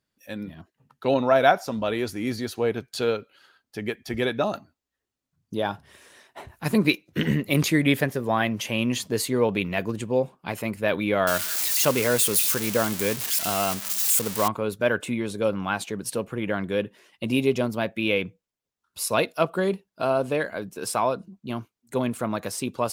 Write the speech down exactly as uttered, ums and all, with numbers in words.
and yeah. going right at somebody is the easiest way to, to, to get, to get it done. Yeah. I think the interior defensive line change this year will be negligible. I think that we are, Shelby Harris was pretty darn good um, for the Broncos, better two years ago than last year, but still pretty darn good. And D J Jones might be a slight upgrade uh, there, a solid, you know, going from like a C plus